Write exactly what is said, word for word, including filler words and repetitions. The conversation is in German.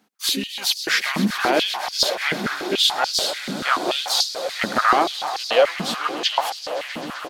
Sie ist Bestandteil des Agrarbusiness, der als Agrar- und Ernährungswirtschaft